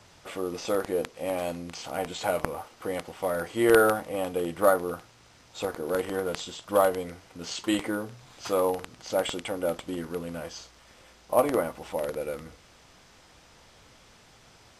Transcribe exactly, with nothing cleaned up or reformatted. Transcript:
for the circuit, and I just have a preamplifier here and a driver circuit right here that's just driving the speaker. So it's actually turned out to be a really nice audio amplifier that I'm